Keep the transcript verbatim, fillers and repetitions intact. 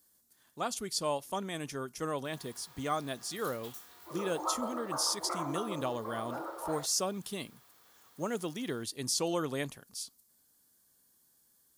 Last week saw fund manager General Atlantic's Beyond Net Zero lead a two hundred sixty million dollars round for Sun King, one of the leaders in solar lanterns.